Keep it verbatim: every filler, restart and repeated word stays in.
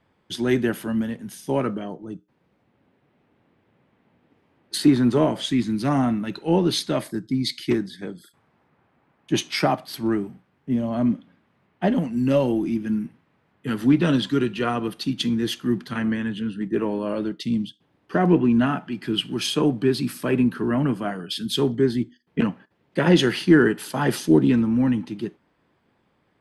just laid there for a minute and thought about, like, seasons off, seasons on, like all the stuff that these kids have just chopped through. You know, I'm, I don't know even, you know, if we done as good a job of teaching this group time management as we did all our other teams. Probably not, because we're so busy fighting coronavirus and so busy, you know, guys are here at five forty in the morning to get